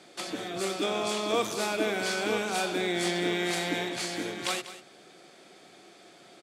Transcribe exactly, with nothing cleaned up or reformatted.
دختر علی